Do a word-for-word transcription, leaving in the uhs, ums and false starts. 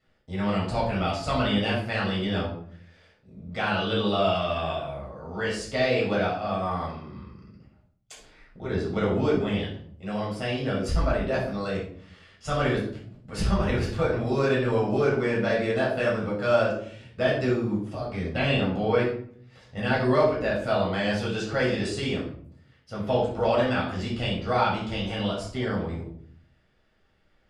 You know what I'm talking about? Somebody in that family, you know, got a little uh risque with a um what is it with a woodwind. You know what I'm saying? You know, somebody definitely somebody was somebody was putting wood into a woodwind, baby, in that family, because that dude fucking damn boy. And I grew up with that fella, man, so it's just crazy to see him. Some folks brought him out because he can't drive, he can't handle that steering wheel.